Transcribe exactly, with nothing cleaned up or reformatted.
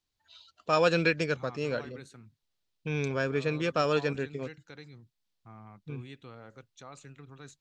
Power generate नहीं कर पाती है हाँ गाड़ियाँ। वाइब्रेशन। हम्म, वाइब्रेशन भी है, पावर और पावर जनरेट नहीं जनरेट होती। करेंगे वो। हाँ तो हम्म। ये तो है, अगर चार सिलेंडर में थोड़ा सा